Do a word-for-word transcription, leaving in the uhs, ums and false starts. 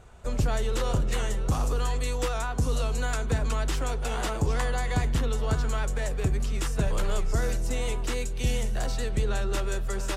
Come try your luck then. Papa don't be what I pull up nine, back my truck in. Word, I got killers watching my back, baby, keep sucking. When the thirteen kick in, that shit be like love at first sight.